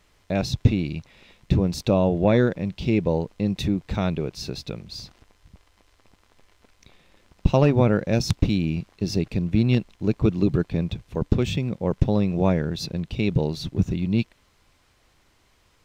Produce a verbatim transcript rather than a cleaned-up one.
S P to install wire and cable into conduit systems. Polywater S P is a convenient liquid lubricant for pushing or pulling wires and cables with a unique